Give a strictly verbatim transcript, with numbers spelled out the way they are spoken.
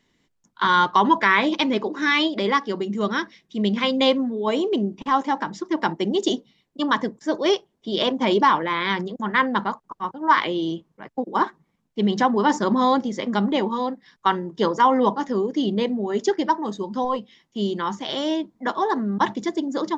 À, có một cái em thấy cũng hay, đấy là kiểu bình thường á thì mình hay nêm muối mình theo theo cảm xúc theo cảm tính ấy chị. Nhưng mà thực sự ấy thì em thấy bảo là những món ăn mà có có các loại loại củ á thì mình cho muối vào sớm hơn thì sẽ ngấm đều hơn. Còn kiểu rau luộc các thứ thì nêm muối trước khi bắc nồi xuống thôi thì nó sẽ đỡ làm mất cái chất dinh dưỡng trong